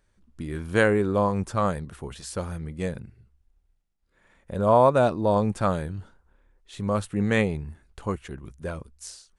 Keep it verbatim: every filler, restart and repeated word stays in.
be a very long time before she saw him again. And all that long time she must remain tortured with doubts.